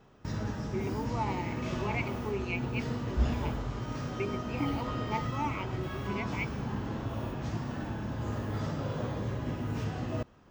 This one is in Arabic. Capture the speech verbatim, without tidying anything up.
اللي هو ورق الفويل، يعني هي بتسويها بنديها الأول غلوة على البوتاجاز عادي.